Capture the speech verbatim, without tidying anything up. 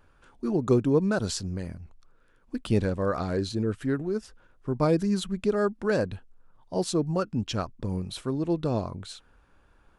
We will go to a medicine man. We can't have our eyes interfered with, for by these we get our bread, also mutton chop bones for little dogs."